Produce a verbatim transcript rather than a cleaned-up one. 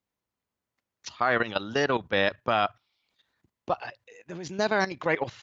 tiring a little bit, but but there was never any great